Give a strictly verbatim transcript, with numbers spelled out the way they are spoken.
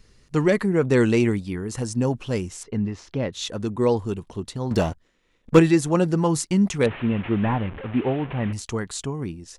The record of their later years has no place in this sketch of the girlhood of Clotilda, but it is one of the most interesting and dramatic of the old-time historic stories.